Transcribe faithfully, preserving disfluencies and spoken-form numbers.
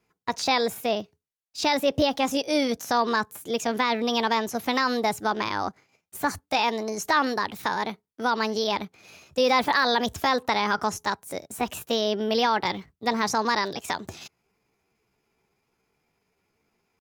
att Chelsea Chelsea pekas ju ut som att liksom värvningen av Enzo Fernandes var med och satte en ny standard för vad man ger. Det är ju därför alla mittfältare har kostat sextio miljarder den här sommaren liksom.